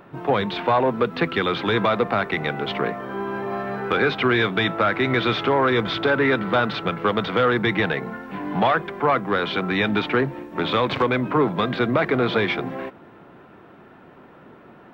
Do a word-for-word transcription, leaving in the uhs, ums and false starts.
Points followed meticulously by the packing industry. The history of meatpacking is a story of steady advancement from its very beginning. Marked progress in the industry results from improvements in mechanization,